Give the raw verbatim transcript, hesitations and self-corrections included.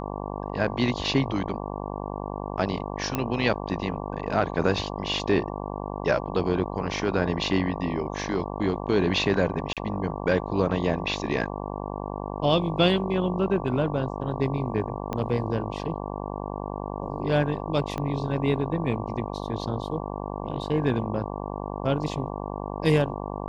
Ya bir iki şey duydum. Hani şunu bunu yap dediğim arkadaş gitmiş işte, ya bu da böyle konuşuyor da hani bir şey bildiği yok, şu yok, bu yok, böyle bir şeyler demiş. Bilmiyorum, belki kulağına gelmiştir yani. Abi benim yanımda dediler, ben sana demeyeyim dedim. Buna benzer bir şey. Yani bak şimdi yüzüne diye de demiyorum, gidip istiyorsan sor. Yani şey dedim ben. Kardeşim, eğer